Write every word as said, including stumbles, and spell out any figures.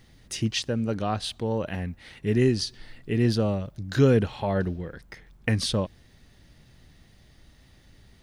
teach them the gospel, and it is it is a good hard work. And so